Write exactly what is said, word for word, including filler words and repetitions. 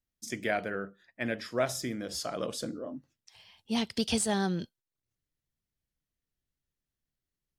together and addressing this silo syndrome? Yeah, because um,